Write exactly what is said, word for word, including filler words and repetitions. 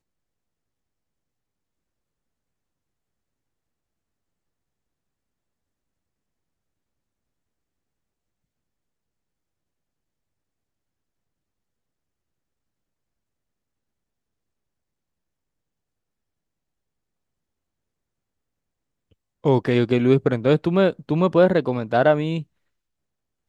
Ok, ok, Luis, pero entonces tú me, tú me puedes recomendar a mí